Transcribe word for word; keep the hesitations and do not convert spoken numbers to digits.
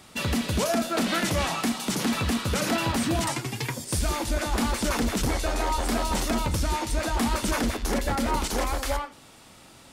Where's the fever? The last one. Sound to the hustle. With the last, last, last sound to the hustle. With the last one, one.